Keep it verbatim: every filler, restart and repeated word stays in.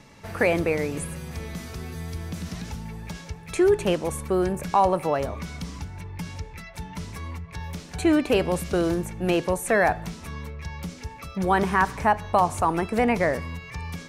cranberries, two tablespoons olive oil, two tablespoons maple syrup, one half cup balsamic vinegar,